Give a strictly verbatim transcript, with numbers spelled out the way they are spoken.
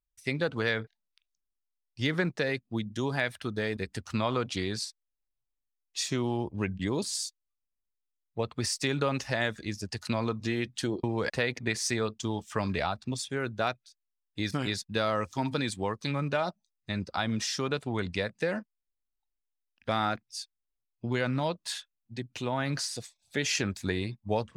I think that we have give and take. We do have today the technologies to reduce. What we still don't have is the technology to take the C O two from the atmosphere. That is, right. is there are companies working on that, and I'm sure that we will get there. But we are not deploying sufficiently what